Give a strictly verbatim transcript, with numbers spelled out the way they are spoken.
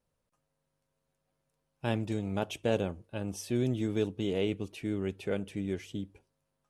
I am doing much better, and soon you will be able to return to your sheep.